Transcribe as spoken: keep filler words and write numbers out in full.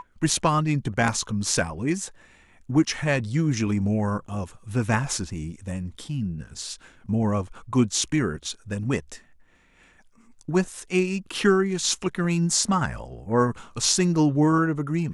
responding to Bascom's sallies, which had usually more of vivacity than keenness, more of good spirits than wit. With a curious flickering smile or a single word of agreement.